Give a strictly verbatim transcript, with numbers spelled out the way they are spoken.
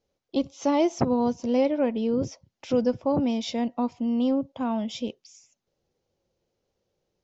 Its size was later reduced through the formation of new townships.